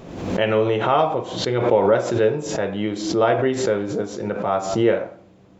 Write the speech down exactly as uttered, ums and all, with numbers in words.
and only half of Singapore residents had used library services in the past year.